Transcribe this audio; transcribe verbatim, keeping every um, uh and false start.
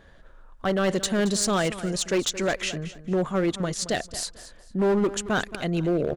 I neither turned aside from the straight direction, nor hurried my steps, nor looked back any more.